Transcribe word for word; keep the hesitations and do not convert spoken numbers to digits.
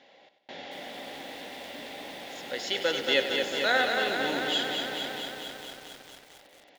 Спасибо, Сбер, ты самый лучший.